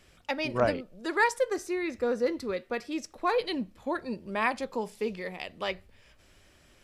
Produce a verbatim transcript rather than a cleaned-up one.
I mean, right. the, the rest of the series goes into it, but he's quite an important magical figurehead. Like,